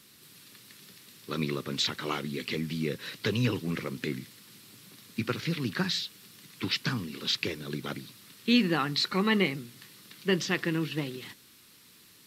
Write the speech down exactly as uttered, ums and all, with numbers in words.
La Mila pensà que l'àvia aquell dia tenia algun rampell i per fer-li cas, tostant-li l'esquena, li va dir: I doncs, com anem? D'ençà que no us veia.